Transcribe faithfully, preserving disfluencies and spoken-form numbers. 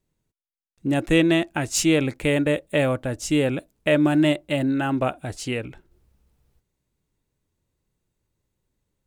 Nyathine achiel kende e ot achiel ema ne en namba achiel.